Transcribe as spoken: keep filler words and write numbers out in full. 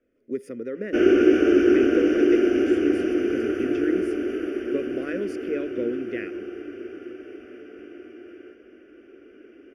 with some of their men. I don't like making excuses because of injuries, but Miles Cale going down